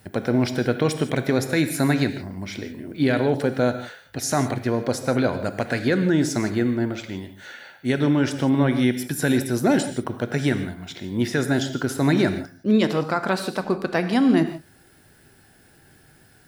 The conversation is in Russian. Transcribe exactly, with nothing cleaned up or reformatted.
Потому что это то, что противостоит саногенному мышлению. И Орлов это сам противопоставлял, да, патогенное и саногенное мышление. Я думаю, что многие специалисты знают, что такое патогенное мышление. Не все знают, что такое саногенное. Нет, вот как раз что такое патогенное.